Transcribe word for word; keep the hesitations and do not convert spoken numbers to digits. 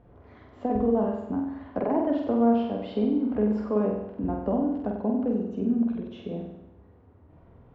Согласна. Рада, что ваше общение происходит на том, в таком позитивном ключе.